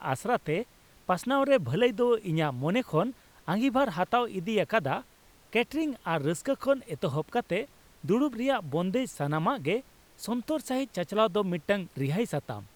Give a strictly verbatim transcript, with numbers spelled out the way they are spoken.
ᱟᱥᱲᱟᱛᱮ ᱯᱟᱥᱱᱟᱣ ᱨᱮ ᱵᱷᱟᱹᱞᱟᱹᱭ ᱫᱚ ᱤᱧᱟᱹᱜ ᱢᱚᱱᱮ ᱠᱷᱚᱱ ᱟᱸᱜᱤᱵᱷᱟᱨ ᱦᱟᱛᱟᱣ ᱤᱫᱤ ᱟᱠᱟᱫᱟ ᱾ ᱠᱮᱴᱟᱨᱤᱝ ᱟᱨ ᱨᱟᱹᱥᱠᱟᱹ ᱠᱷᱚᱱ ᱮᱛᱚᱦᱚᱵ ᱠᱟᱛᱮ ᱫᱩᱲᱩᱵ ᱨᱮᱭᱟᱜ ᱵᱚᱱᱫᱮᱡ, ᱥᱟᱱᱟᱢᱟᱜ ᱜᱮ ᱥᱚᱱᱛᱚᱨ ᱥᱟᱹᱦᱤᱡ ᱪᱟᱪᱟᱞᱟᱣ ᱫᱚ ᱢᱤᱫᱴᱟᱝ ᱨᱤᱦᱟᱹᱭ ᱥᱟᱛᱟᱢ ᱾